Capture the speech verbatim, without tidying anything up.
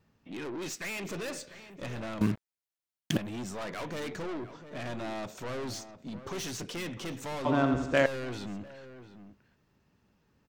you know, we stand for this. And um, and he's like, okay, cool. And uh, throws, he pushes the kid. Kid falls down the stairs and